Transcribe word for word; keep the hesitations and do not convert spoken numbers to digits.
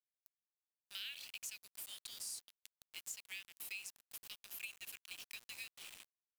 Maar ik zag ook foto's op Instagram en Facebook van vrienden, verpleegkundigen,